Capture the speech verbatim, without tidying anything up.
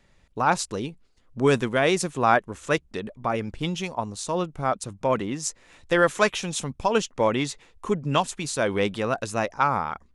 Lastly, were the rays of light reflected by impinging on the solid parts of bodies, their reflections from polished bodies could not be so regular as they are.